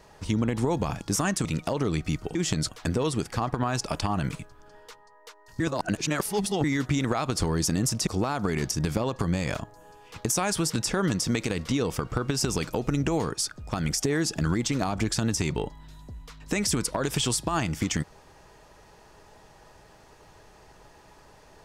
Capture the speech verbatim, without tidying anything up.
humanoid robot designed to aid elderly people, and those with compromised autonomy. Here, the European laboratories and institutes collaborated to develop Romeo. Its size was determined to make it ideal for purposes like opening doors, climbing stairs, and reaching objects on a table. Thanks to its artificial spine featuring